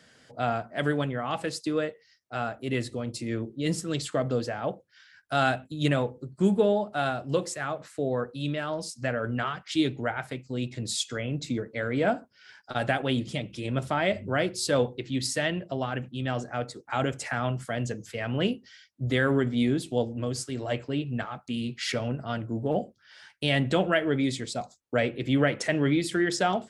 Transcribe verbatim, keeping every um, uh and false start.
Uh, everyone in your office do it. Uh, it is going to instantly scrub those out. Uh, you know, Google uh, looks out for emails that are not geographically constrained to your area. Uh, that way you can't gamify it, right? So if you send a lot of emails out to out of town friends and family, their reviews will mostly likely not be shown on Google. And don't write reviews yourself, right? If you write ten reviews for yourself,